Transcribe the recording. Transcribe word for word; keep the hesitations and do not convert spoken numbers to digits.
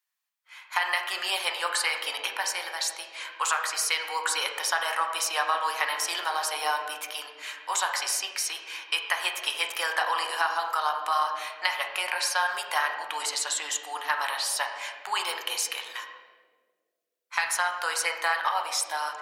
Hän näki miehen jokseenkin epäselvästi, osaksi sen vuoksi, että sade ropisi ja valui hänen silmälasejaan pitkin, osaksi siksi, että hetki hetkeltä oli yhä hankalampaa nähdä kerrassaan mitään utuisessa syyskuun hämärässä puiden keskellä. Hän saattoi sentään aavistaa,